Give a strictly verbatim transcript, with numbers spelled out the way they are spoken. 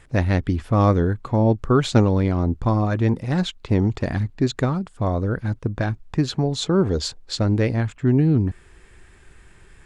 The happy father called personally on Pod and asked him to act as godfather at the baptismal service Sunday afternoon.